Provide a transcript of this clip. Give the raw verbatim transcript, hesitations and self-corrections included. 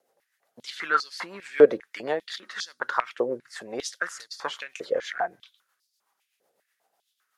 Die Philosophie würdigt Dinge kritischer Betrachtung, die zunächst als selbstverständlich erscheinen.